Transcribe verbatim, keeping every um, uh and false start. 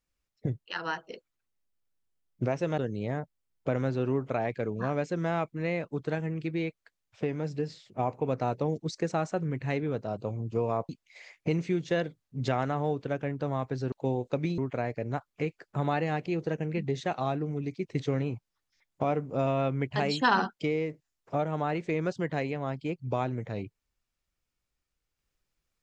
क्या बात है। वैसे मैं तो नहीं है, पर मैं जरूर ट्राई करूंगा। हाँ। वैसे मैं अपने उत्तराखंड की भी एक फेमस डिश आपको बताता हूँ, उसके साथ साथ मिठाई भी बताता हूँ, जो आप इन फ्यूचर जाना हो उत्तराखंड तो वहां पे जरूर को कभी जरूर ट्राई करना। एक हमारे यहाँ की उत्तराखंड की डिश है आलू मूली की खिचड़ी। और अ, मिठाई अच्छा। के, और हमारी फेमस मिठाई है वहाँ की एक बाल मिठाई।